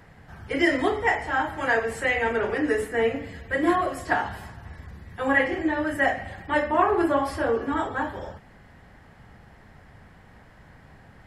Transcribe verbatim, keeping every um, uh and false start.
It didn't look that tough when I was saying I'm going to win this thing, but now it was tough. And what I didn't know is that my bar was also not level.